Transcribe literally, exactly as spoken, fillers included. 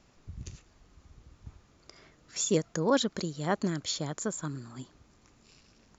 все тоже приятно общаться со мной